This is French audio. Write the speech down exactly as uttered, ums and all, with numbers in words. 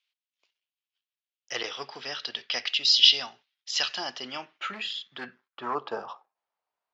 Elle est recouverte de cactus géants, certains atteignant plus de de hauteur.